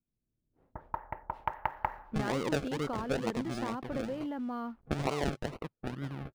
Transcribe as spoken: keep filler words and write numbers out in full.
Night tea காலையில இருந்து சாப்பிடவே இல்லம்மா.